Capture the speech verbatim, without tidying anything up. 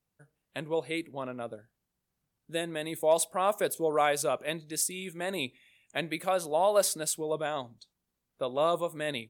and will hate one another. Then many false prophets will rise up and deceive many, and because lawlessness will abound, the love of many